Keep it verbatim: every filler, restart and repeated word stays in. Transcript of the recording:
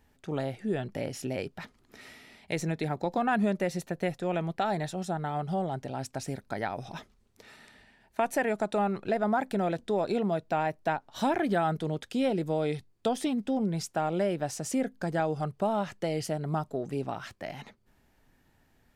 tulee hyönteisleipä. Ei se nyt ihan kokonaan hyönteisistä tehty ole, mutta ainesosana on hollantilaista sirkkajauhoa. Fazer, joka tuon leivän markkinoille tuo, ilmoittaa, että harjaantunut kieli voi tosin tunnistaa leivässä sirkkajauhon paahteisen makuvivahteen.